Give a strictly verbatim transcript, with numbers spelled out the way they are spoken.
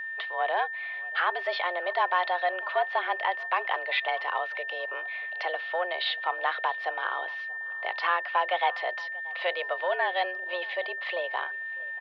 wurde, habe sich eine Mitarbeiterin kurzerhand als Bankangestellte ausgegeben, telefonisch vom Nachbarzimmer aus. Der Tag war gerettet, für die Bewohnerin wie für die Pfleger.